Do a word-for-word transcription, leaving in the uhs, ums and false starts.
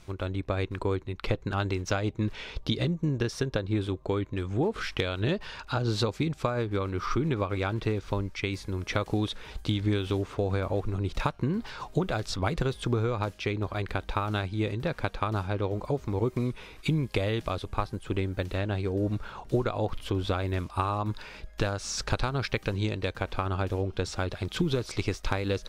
Und dann die beiden goldenen Ketten an den Seiten. Die Enden, das sind dann hier so goldene Wurfsterne. Also es ist auf jeden Fall ja, eine schöne Variante von Jays Nunchakus, die wir so vorher auch noch nicht hatten. Und als weiteres Zubehör hat Jay noch ein Katana hier in der Katana-Halterung auf dem Rücken in Gelb, also passend zu dem Bandana hier oben oder auch zu seinem Arm. Das Katana steckt dann hier in der Katana-Halterung, das halt ein zusätzliches Teil ist,